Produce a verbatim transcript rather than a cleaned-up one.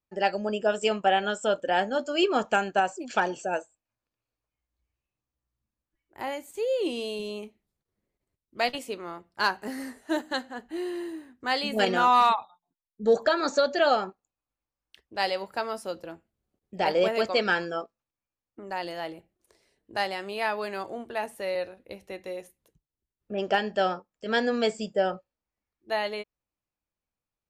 de la comunicación para nosotras. No tuvimos tantas falsas. Ah, sí. Malísimo. Ah. Malísimo. Bueno, ¿buscamos otro? Dale, buscamos otro. Dale, después, después te mando. Dale, dale. Dale, amiga. Bueno, un placer este test. Me encantó. Te mando un besito. Dale.